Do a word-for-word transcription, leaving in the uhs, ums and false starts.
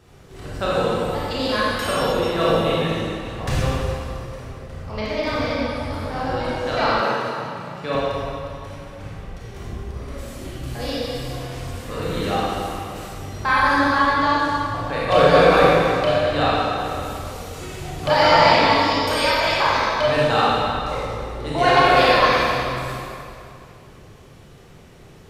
侧裸，可以吗？侧裸可以叫我妹妹。好，Q。我没对到没对。Q。可以。可以啊。八分钟，八分钟。OK， 可以可以可以。可以啊。对对对，我也要飞快。没事啊。我也要飞快。